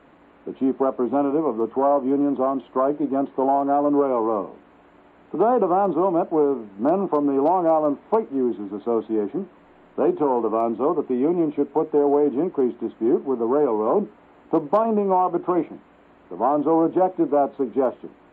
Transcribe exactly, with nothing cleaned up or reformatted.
the chief representative of the twelve unions on strike against the Long Island Railroad. Today, DeVanzo met with men from the Long Island Freight Users Association. They told DeVanzo that the union should put their wage increase dispute with the railroad to binding arbitration. DeVanzo rejected that suggestion.